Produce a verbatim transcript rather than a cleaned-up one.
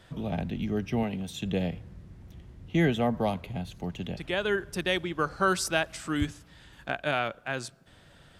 Glad that you are joining us today. Here is our broadcast for today. Together today we rehearse that truth uh, uh, as